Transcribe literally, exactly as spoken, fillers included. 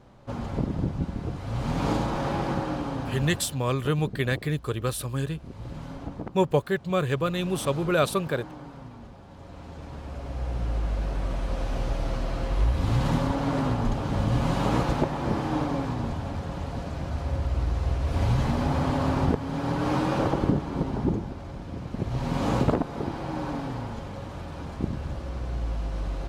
Phoenix ମଲ୍‌ରେ ମୁଁ କିଣାକିଣି କରିବା ସମୟରେ ମୋ ପକେଟମାର୍ ହେବା ନେଇ ମୁଁ ସବୁବେଳେ ଆଶଙ୍କାରେ ଥାଏ।